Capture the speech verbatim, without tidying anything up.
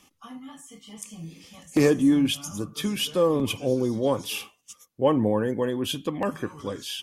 I'm not suggesting you can't. He had used the two stones only once, one morning when he was at the marketplace.